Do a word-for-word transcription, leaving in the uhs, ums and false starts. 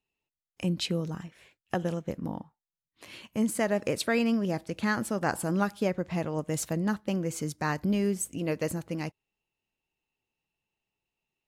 into your life a little bit more. Instead of, it's raining, we have to cancel, that's unlucky, I prepared all of this for nothing, this is bad news, you know, there's nothing I